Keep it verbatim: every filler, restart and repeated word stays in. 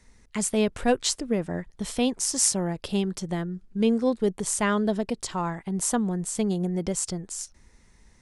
As they approached the river, the faint susurra came to them, mingled with the sound of a guitar and someone singing in the distance.